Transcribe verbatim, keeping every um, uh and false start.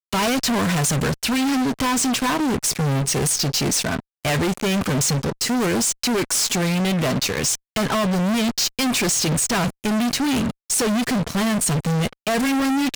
Viator has over three hundred thousand travel experiences to choose from. Everything from simple tours to extreme adventures, and all the niche, interesting stuff in between. So you can plan something that everyone you